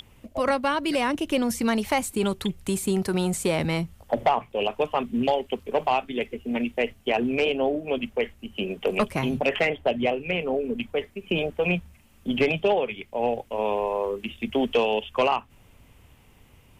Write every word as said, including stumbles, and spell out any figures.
probabile anche che non si manifestino tutti i sintomi insieme. Esatto, la cosa molto probabile è che si manifesti almeno uno di questi sintomi. Okay. In presenza di almeno uno di questi sintomi, i genitori o uh, l'istituto scolastico